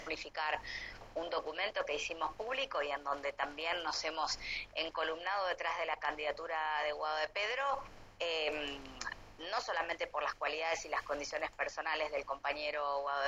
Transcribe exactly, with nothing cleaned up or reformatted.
unificar un documento que hicimos público y en donde también nos hemos encolumnado detrás de la candidatura de Guado de Pedro, eh, no solamente por las cualidades y las condiciones personales del compañero Guado